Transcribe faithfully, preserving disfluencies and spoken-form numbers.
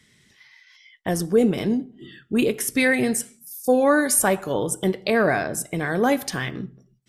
As women, we experience four cycles and eras in our lifetime.